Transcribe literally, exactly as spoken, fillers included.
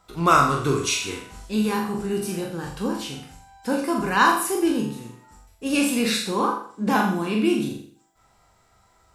мама дочке. Я куплю тебе платочек, только братца береги. Если что, домой беги.